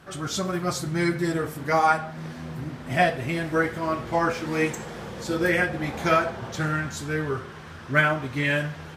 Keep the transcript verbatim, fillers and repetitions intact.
Where somebody must have moved it or forgot, had the handbrake on partially, so they had to be cut and turned so they were round again.